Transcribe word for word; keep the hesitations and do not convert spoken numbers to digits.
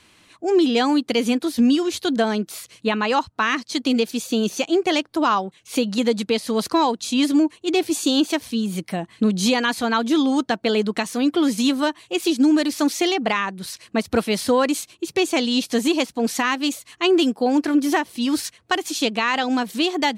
um milhão e trezentos mil estudantes, e a maior parte tem deficiência intelectual, seguida de pessoas com autismo e deficiência física. No Dia Nacional de Luta pela Educação Inclusiva, esses números são celebrados, mas professores, especialistas e responsáveis ainda encontram desafios para se chegar a uma verdadeira